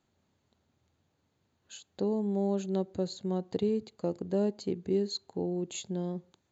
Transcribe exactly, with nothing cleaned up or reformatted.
что можно посмотреть когда тебе скучно